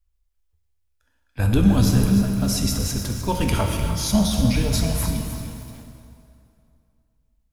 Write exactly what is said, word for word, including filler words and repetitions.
La demoiselle assiste à cette chorégraphie sans songer à s'enfuir.